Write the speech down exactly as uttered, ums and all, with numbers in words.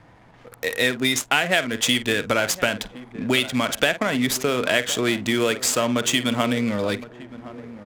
At least I haven't achieved it, but I've spent way too much. Back when I used to actually do like some achievement hunting or like